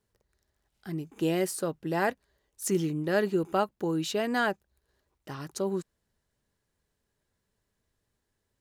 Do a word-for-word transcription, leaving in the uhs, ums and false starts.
आनी gas सोंपल्यार cylinder घेवपाक पयशे नात ताचो हुस्को.